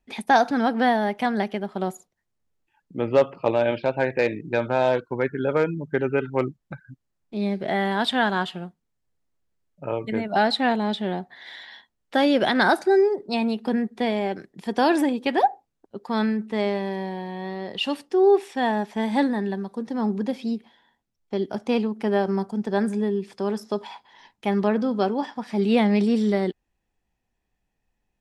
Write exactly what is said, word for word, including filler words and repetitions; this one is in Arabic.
تحسها اصلا وجبة كاملة كده خلاص. بالظبط، خلاص يعني مش عايز حاجة تاني جنبها، كوباية اللبن وكده زي الفل. يبقى عشرة على عشرة. اه كده بجد. يبقى عشرة على عشرة. طيب انا اصلا يعني كنت فطار زي كده، كنت شفته في في هيلن لما كنت موجودة فيه في الاوتيل وكده، لما كنت بنزل الفطار الصبح كان برضو بروح واخليه يعمل لي